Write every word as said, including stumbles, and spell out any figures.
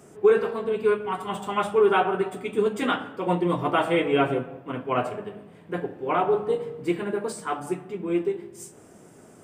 করে তখন তুমি কি হবে পাঁচ মাস ছ মাস পড়বে, তারপরে দেখছো কিছু হচ্ছে না, তখন তুমি হতাশ হয়ে নিরাশ হয়ে মানে পড়া ছেড়ে দেবে। দেখো পড়া বলতে যেখানে দেখো সাবজেক্টিভ ওয়েতে